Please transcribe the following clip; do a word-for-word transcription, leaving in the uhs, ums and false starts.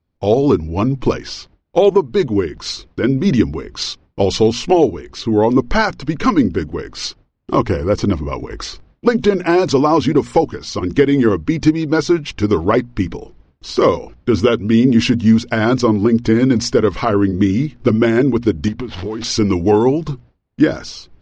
all in one place. All the big wigs, then medium wigs, also small wigs who are on the path to becoming big wigs. Okay, that's enough about wigs. LinkedIn Ads allows you to focus on getting your B two B message to the right people. So, does that mean you should use ads on LinkedIn instead of hiring me, the man with the deepest voice in the world? Yes.